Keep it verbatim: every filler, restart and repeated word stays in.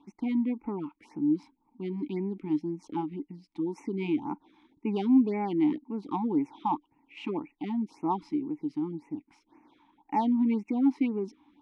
his tender paroxysms when in the presence of his Dulcinea, the young baronet was always hot, short, and saucy with his own sex, and when his jealousy was